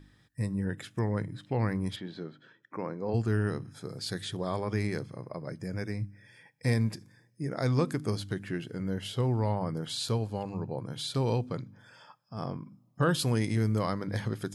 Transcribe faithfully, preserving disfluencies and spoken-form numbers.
and you're exploring exploring issues of growing older, of uh, sexuality, of, of of identity, and you know, I look at those pictures and they're so raw and they're so vulnerable and they're so open. Um, personally, even though I'm an avid